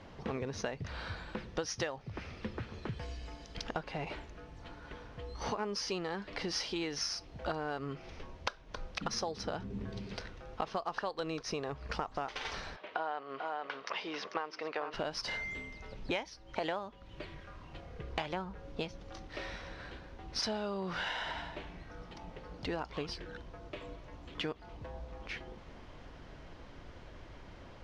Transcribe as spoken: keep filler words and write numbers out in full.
I'm gonna say. But still. Okay. Juan Cena, because he is um, assaulter. I felt I felt the need to, you know, clap that. Um, um, he's man's gonna go in first. Yes? Hello? Hello? Yes? So... do that, please. Do you...